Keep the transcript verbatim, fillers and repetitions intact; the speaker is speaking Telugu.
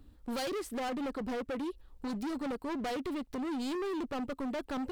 వైరస్ దాడులకు భయపడి ఉద్యోగులకు బయటి వ్యక్తులు ఈమెయిళ్లు పంపకుండా కంపెనీ